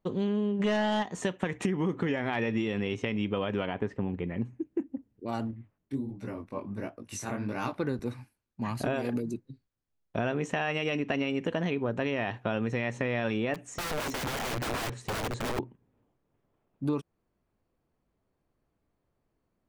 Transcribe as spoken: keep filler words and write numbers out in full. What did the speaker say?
Enggak seperti buku yang ada di Indonesia, di bawah dua ratus kemungkinan. Waduh, berapa, berapa kisaran berapa dah tuh masuk ya Eh, budgetnya? Kalau misalnya yang ditanyain itu kan Harry Potter ya. Kalau misalnya saya lihat sih dua ratus ribu.